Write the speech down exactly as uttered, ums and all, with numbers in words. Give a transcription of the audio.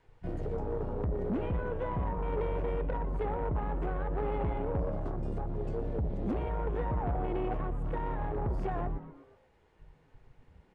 Неужели не останусь?